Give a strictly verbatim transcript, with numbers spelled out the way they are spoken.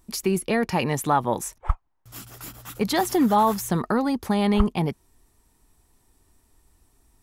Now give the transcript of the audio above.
reach these airtightness levels. It just involves some early planning and a